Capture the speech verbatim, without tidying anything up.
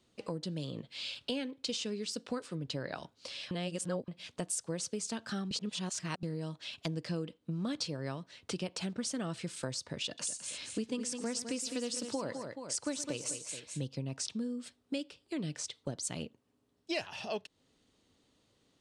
or domain, and to show your support for Material. And I guess no, that's squarespace dot com material and the code material to get ten percent off your first purchase. We thank, we thank Squarespace, Squarespace for their support. For their support. Squarespace. Squarespace. Make your next move. Make your next website. Yeah. Okay.